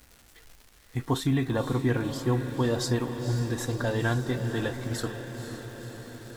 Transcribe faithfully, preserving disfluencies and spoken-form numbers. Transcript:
Es posible que la propia religión pueda ser un desencadenante de la esquizofrenia.